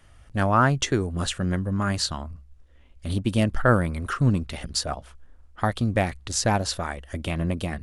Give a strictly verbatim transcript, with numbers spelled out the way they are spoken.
Now I, too, must remember my song." And he began purring and crooning to himself, harking back dissatisfied again and again.